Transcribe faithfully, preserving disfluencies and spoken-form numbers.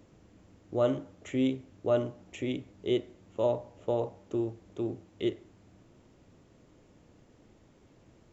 one three one three eight four four two two eight